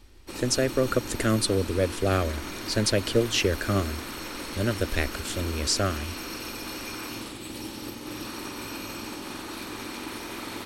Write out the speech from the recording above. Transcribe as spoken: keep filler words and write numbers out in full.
Since I broke up the Council of the Red Flower, since I killed Shere Khan, none of the pack could fling me aside.